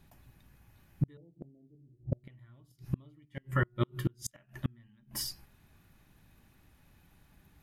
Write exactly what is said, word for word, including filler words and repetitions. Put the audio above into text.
Bills amended the second house must return for a vote to accept amendments.